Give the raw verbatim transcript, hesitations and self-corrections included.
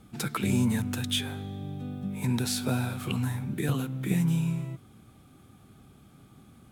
Tak líně teče, jinde své vlny běle pění.